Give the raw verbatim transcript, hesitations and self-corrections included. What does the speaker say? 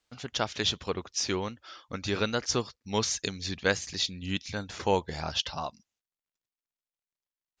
landwirtschaftliche Produktion und die Rinderzucht muss im südwestlichen Jütland vorgeherrscht haben.